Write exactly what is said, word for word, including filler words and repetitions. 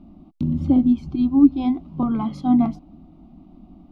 Se distribuyen por las zonas